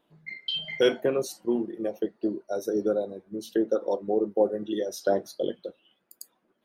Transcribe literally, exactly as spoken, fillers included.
Hyrcanus proved ineffective as either an administrator or, more importantly, as tax collector.